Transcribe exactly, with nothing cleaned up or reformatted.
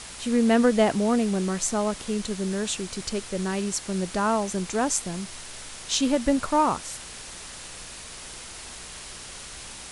She remembered that morning when Marcella came to the nursery to take the nighties from the dolls and dress them. She had been cross.